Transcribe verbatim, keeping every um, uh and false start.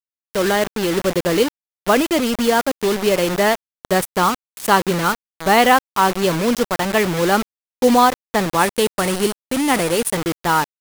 தொள்ளாயிரத்தி எழுபதுகளில் வணிக ரீதியாக தோல்வியடைந்த தஸ்தான், சாகினா, பைராக் ஆகிய மூன்று படங்கள் மூலம் குமார் தன் வாழ்க்கைப் பணியில் பின்னடைவை சந்தித்தார்.